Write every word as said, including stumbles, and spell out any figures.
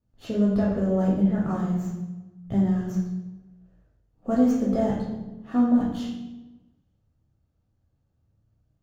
She looked up with a light in her eyes and asked, "What is the debt? How much?"